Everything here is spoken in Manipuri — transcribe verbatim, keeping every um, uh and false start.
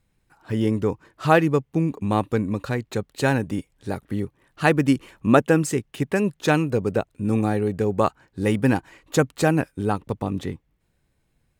ꯍꯌꯦꯡꯗꯣ ꯍꯥꯏꯔꯤꯕ ꯄꯨꯡ ꯃꯥꯄꯟ ꯃꯈꯥꯏ ꯆꯞ ꯆꯥꯅꯗꯤ ꯂꯥꯛꯄꯤꯌꯨ ꯍꯥꯏꯕꯗꯤ ꯃꯇꯝꯁꯦ ꯈꯤꯇꯪ ꯆꯥꯟꯅꯗꯕꯗ ꯅꯨꯡꯉꯥꯏꯔꯣꯏꯗꯧꯕ ꯂꯩꯕꯅ ꯆꯞ ꯆꯥꯅ ꯂꯥꯛꯄ ꯄꯥꯝꯖꯩ꯫